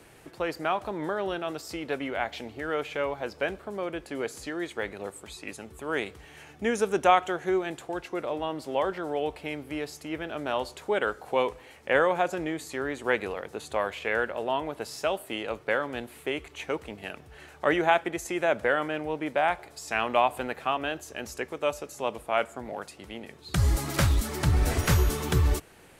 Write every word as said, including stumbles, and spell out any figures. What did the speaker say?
who plays Malcolm Merlin on the C W Action Hero show, has been promoted to a series regular for season three. News of the Doctor Who and Torchwood alum's larger role came via Stephen Amell's Twitter. Quote, "Arrow has a new series regular," the star shared, along with a selfie of Barrowman fake choking him. Are you happy to see that Barrowman will be back? Sound off in the comments and stick with us at Celebified for more T V news.